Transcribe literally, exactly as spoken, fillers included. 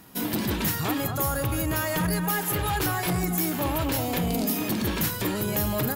আমি তোর বিনা আর বাঁচব না এই জীবনে, তুই এমন